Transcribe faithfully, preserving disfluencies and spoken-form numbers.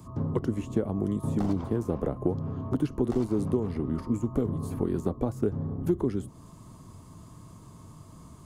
Oczywiście amunicji mu nie zabrakło, gdyż po drodze zdążył już uzupełnić swoje zapasy, wykorzystując